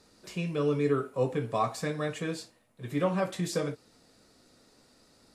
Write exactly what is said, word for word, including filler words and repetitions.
seventeen millimeter open box end wrenches, and if you don't have two seventeen